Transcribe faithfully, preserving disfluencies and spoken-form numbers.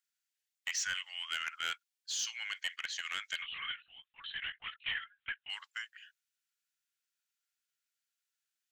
es algo de verdad sumamente impresionante, no solo del fútbol, sino en cualquier deporte.